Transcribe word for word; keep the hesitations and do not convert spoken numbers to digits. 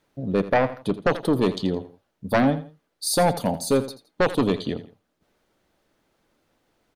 les parcs de Porto Vecchio, vingt, cent trente-sept Porto Vecchio.